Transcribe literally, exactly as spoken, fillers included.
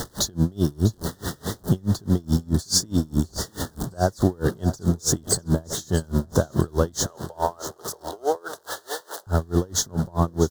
to me, into me, you see, that's where intimacy, connection, that relational bond with the Lord, a relational bond with